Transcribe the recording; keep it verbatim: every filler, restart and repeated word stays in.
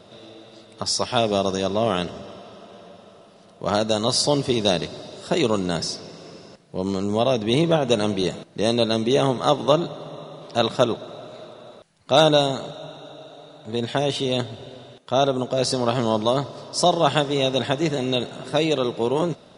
الصحابة رضي الله عنهم، وهذا نص في ذلك، خير الناس، ومن المراد به بعد الأنبياء، لأن الأنبياء هم أفضل الخلق. قال بالحاشية قال ابن قاسم رحمه الله: صرح في هذا الحديث أن خير القرون